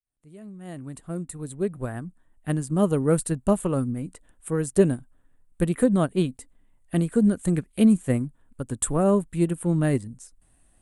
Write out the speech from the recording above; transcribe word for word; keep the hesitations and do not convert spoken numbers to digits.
The young man went home to his wigwam, and his mother roasted buffalo meat for his dinner, but he could not eat, and he could not think of anything but the twelve beautiful maidens.